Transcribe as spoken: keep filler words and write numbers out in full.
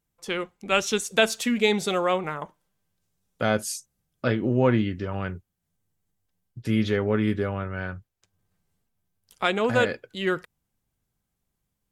Two. That's just that's two games in a row now. That's like, what are you doing? D J, what are you doing, man? I know that I, you're